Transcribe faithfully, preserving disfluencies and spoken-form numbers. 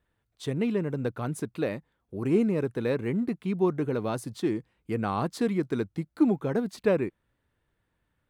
சென்னைல நடந்த கான்செர்ட்ல ஒரே நேரத்துல ரெண்டு கீபோர்டுகள வாசிச்சு என்ன ஆச்சரியத்துல திக்குமுக்காட வச்சுட்டாரு.